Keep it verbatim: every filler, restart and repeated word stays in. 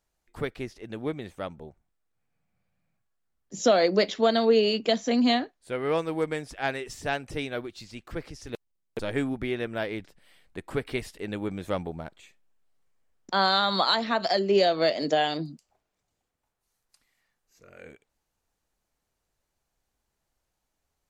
quickest in the Women's Rumble. Sorry, which one are we guessing here? So we're on the Women's, and it's Santino, which is the quickest. So who will be eliminated the quickest in the Women's Rumble match? Um, I have Aaliyah written down. So